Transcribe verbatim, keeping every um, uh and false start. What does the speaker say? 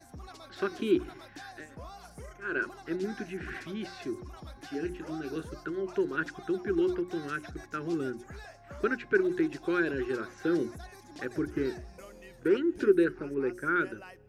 Só que, é, cara, é muito difícil diante de um negócio tão automático, tão piloto automático que tá rolando. Quando eu te perguntei de qual era a geração, é porque dentro dessa molecada